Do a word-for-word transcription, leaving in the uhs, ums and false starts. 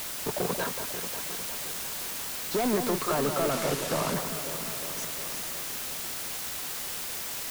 lukuta. Jenny tutkaili kalakeittoaan.